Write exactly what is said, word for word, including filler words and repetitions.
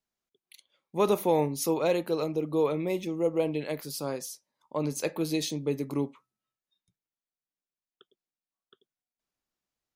Vodafone saw Erical undergo a major rebranding exercise on its acquisition by the group.